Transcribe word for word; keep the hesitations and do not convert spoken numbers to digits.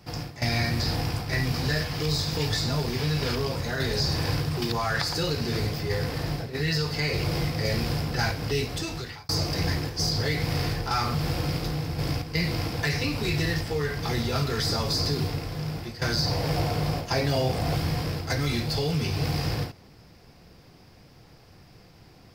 and and let those folks know, even in the rural areas who are still living in fear, that it is okay and that they too could have something like this, right? Um, and I think we did it for our younger selves too, because I know, I know you told me